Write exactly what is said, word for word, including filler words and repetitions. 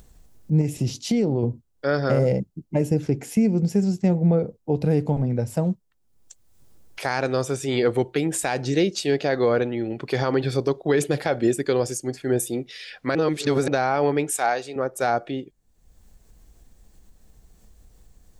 nesse estilo, Aham. é, mais reflexivo. Não sei se você tem alguma outra recomendação. Cara, nossa, assim, eu vou pensar direitinho aqui agora em um, porque realmente eu só tô com esse na cabeça, que eu não assisto muito filme assim. Mas não, eu vou dar uma mensagem no WhatsApp